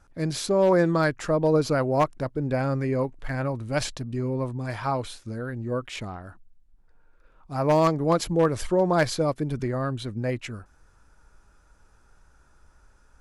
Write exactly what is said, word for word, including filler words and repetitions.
And so in my trouble as I walked up and down the oak-panelled vestibule of my house there in Yorkshire, I longed once more to throw myself into the arms of nature.